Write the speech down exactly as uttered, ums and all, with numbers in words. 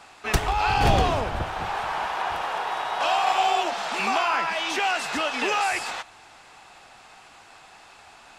Oh! Oh my, my just goodness! Like